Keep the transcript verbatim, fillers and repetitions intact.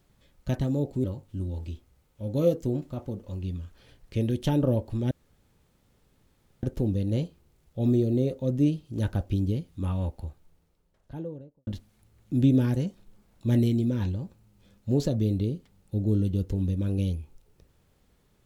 kata ma ok winjo luwogi. Ogoyo thum kapod ongima. Kendo chandruok mar thumbe ne omiyo ne odhi nyaka pinje maoko. Kaluwore kod mbi mare mane ni malo, Musa bende ogolo jothumbe mang'eny.